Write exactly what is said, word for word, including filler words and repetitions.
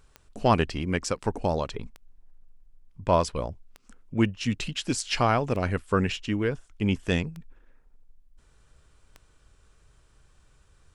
Quantity makes up for quality. Boswell. Would you teach this child that I have furnished you with anything?